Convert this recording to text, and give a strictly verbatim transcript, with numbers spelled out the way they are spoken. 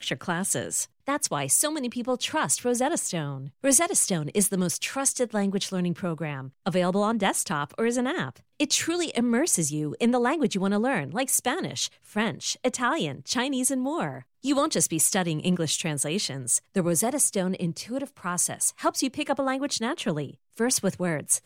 classes. That's why so many people trust Rosetta Stone. Rosetta Stone is the most trusted language learning program, available on desktop or as an app. It truly immerses you in the language you want to learn, like Spanish, French, Italian, Chinese, and more. You won't just be studying English translations. The Rosetta Stone intuitive process helps you pick up a language naturally, first with words,